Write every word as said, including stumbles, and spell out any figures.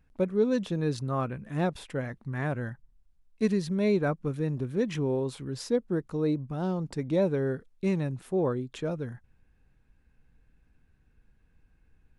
But religion is not an abstract matter. It is made up of individuals reciprocally bound together in and for each other.